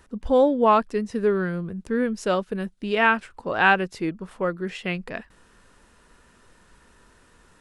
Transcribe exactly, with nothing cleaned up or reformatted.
The Pole walked into the room and threw himself in a theatrical attitude before Grushenka.